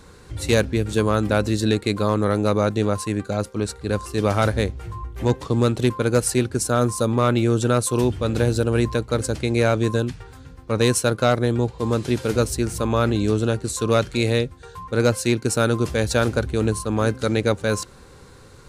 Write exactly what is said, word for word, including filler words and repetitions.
CRPF जवान दादरी जिले के गांव नौरंगाबाद निवासी विकास पुलिस की गिरफ्त से बाहर है। मुख्यमंत्री प्रगतिशील किसान सम्मान योजना स्वरूप पंद्रह जनवरी तक कर सकेंगे आवेदन। प्रदेश सरकार ने मुख्यमंत्री प्रगतिशील सम्मान योजना की शुरुआत की है। प्रगतिशील किसानों की पहचान करके उन्हें सम्मानित करने का फैसला